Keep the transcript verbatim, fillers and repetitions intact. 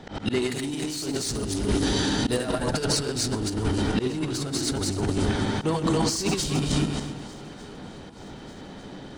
les livres sont disponibles, les rapporteurs sont disponibles, les livres sont disponibles. Donc, on sait qui